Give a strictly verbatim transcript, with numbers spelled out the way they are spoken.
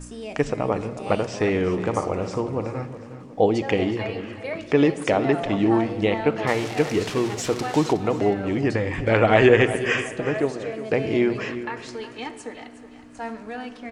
Cái sau đó bạn nó, bạn nó xèo cái mặt bạn nó xuống và nó nói ủa gì kỳ vậy? Cái clip cả clip thì vui, nhạc rất hay, rất dễ thương, sao cuối cùng nó buồn dữ vậy nè, đại loại vậy. Nói chung đáng yêu.